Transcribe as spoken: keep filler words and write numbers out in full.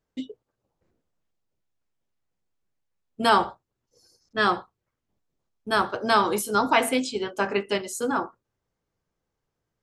Não, não, não, não, isso não faz sentido. Eu não tô acreditando nisso, não.